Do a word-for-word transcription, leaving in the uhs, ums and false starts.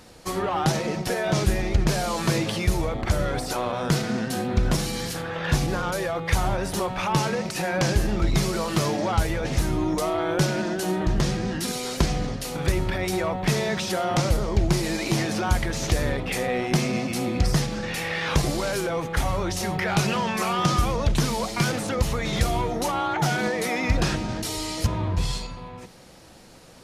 Right building, they'll make you a person. Now you're cosmopolitan, but you don't know why you're doing. They paint your picture with ears like a staircase. Well, of course, you got no mouth to answer for your